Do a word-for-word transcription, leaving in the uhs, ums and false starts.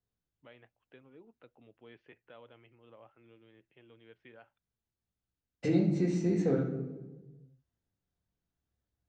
vainas que a usted no le gusta, como puede ser estar ahora mismo trabajando en la uni- en la universidad. Sí, sí, sí, sobre,